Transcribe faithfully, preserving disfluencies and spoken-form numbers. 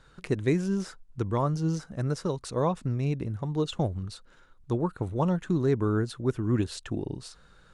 Kit vases, the bronzes, and the silks are often made in humblest homes, the work of one or two laborers with rudest tools.